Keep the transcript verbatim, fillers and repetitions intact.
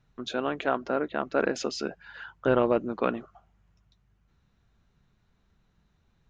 همچنان کمتر و کمتر احساس قرابت می کنیم.